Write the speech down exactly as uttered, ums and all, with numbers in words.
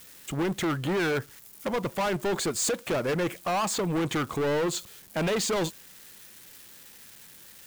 It's winter gear. How about the fine folks at Sitka? They make awesome winter clothes, and they sell